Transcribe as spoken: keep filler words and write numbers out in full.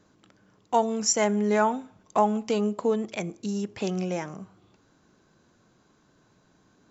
Ong Sam Leong Ong Teng Koon and Ee Peng Liang